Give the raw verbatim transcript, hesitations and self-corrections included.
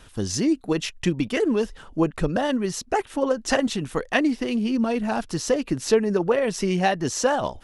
physique which, to begin with, would command respectful attention for anything he might have to say concerning the wares he had to sell.